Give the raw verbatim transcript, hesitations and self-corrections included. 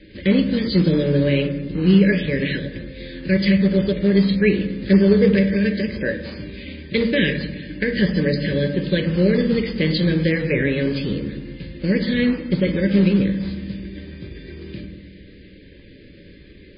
Any questions along the way, we are here to help. Our technical support is free and delivered by product experts. In fact, our customers tell us it's like Born is an extension of their very own team. Our time is at your convenience.